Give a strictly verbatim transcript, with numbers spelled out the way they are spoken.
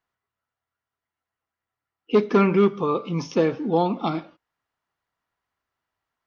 Hickenlooper himself won an